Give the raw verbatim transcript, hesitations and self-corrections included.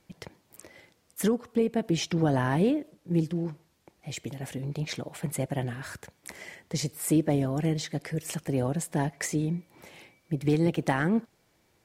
Zurückgeblieben bist du allein, weil du hast bei einer Freundin geschlafen, in selber Nacht. Das ist jetzt sieben Jahre her, das war kürzlich der Jahrestag. Mit welchen Gedanken